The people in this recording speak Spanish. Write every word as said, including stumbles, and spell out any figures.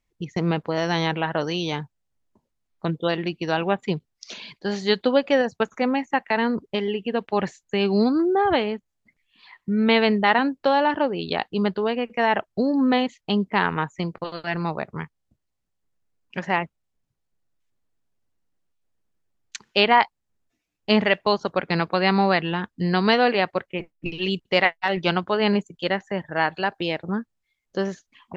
y se me puede dañar la rodilla con todo el líquido, algo así. Entonces yo tuve que después que me sacaran el líquido por segunda vez, me vendaran toda la rodilla y me tuve que quedar un mes en cama sin poder moverme. O sea, era en reposo porque no podía moverla, no me dolía porque literal yo no podía ni siquiera cerrar la pierna. Entonces,